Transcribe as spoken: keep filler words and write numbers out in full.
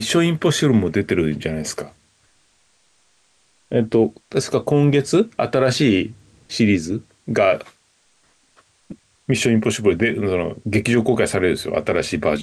ッションインポッシブルも出てるじゃないですか。えっと、確か今月、新しいシリーズが、ミッションインポッシブルで、その、劇場公開されるんですよ。新しいバージョン。